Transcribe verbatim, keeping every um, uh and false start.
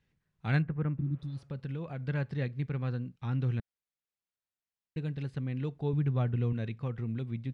అనంతపురం ప్రభుత్వ ఆసుపత్రిలో అర్ధరాత్రి అగ్ని ప్రమాదం ఆందోళన. రెండు గంటల సమయంలో కోవిడ్ వార్డులో ఉన్న రికార్డ్ రూమ్‌లో విద్యుత్